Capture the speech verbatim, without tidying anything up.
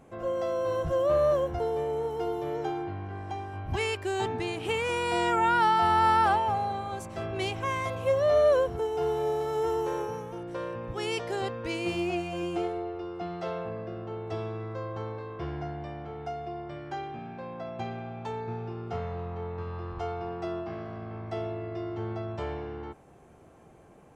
We could be heroes, me and you. We could be.